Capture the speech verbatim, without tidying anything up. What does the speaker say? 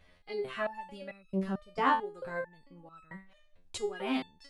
And how had the American come to dabble the garment in water? To what end?